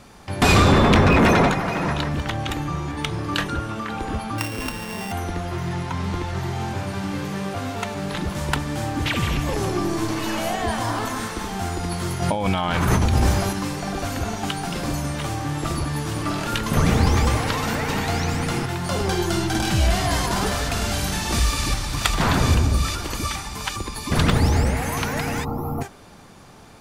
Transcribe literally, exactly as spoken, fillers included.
Oh nein.